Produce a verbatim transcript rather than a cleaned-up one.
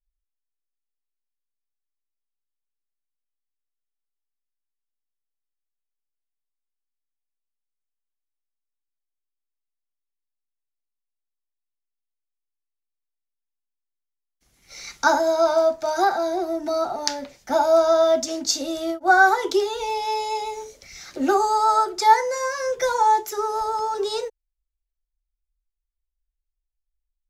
Apama kadinchi wage lobjana gatunin